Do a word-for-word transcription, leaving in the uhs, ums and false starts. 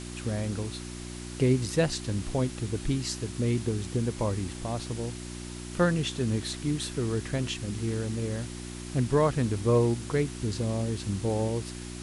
triangles, gave zest and point to the peace that made those dinner parties possible, furnished an excuse for retrenchment here and there, and brought into vogue great bazaars and balls